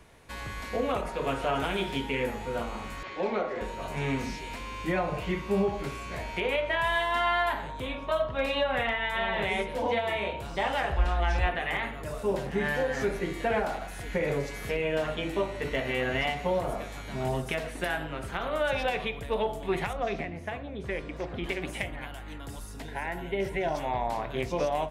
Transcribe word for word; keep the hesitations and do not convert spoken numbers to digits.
音楽とかさ、何聴いてるの普段は？音楽ですか？うん。いやもうヒップホップっすね。出たー、ヒップホップいいよねー、めっちゃいい。だからこの髪型ね。そう、ヒップホップって言ったらフェード。フェード、ヒップホップって言ったらフェードね。そうなんです。もうお客さんのさんわりはヒップホップ、さんわりがね、さんにんにひとりがヒップホップ聴いてるみたいな感じですよ、もうヒップホップ。